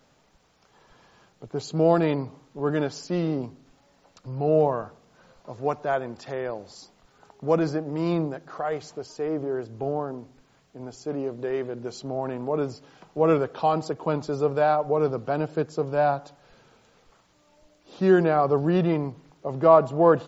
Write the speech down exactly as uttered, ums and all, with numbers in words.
But this morning, we're going to see more of what that entails. What does it mean that Christ the Savior is born in the city of David this morning? What is, what are the consequences of that? What are the benefits of that? Hear now the reading of God's Word.